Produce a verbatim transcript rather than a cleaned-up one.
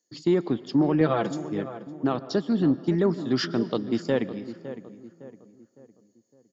Tikti akked tmuɣli ɣer deffir, neɣ d tatut n tilawt d uckenṭeḍ di targit.